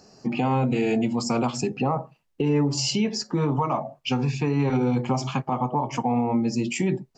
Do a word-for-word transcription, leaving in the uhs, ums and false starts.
bien, les niveaux salaires, c'est bien. Et aussi parce que, voilà, j'avais fait euh, classe préparatoire durant mes études.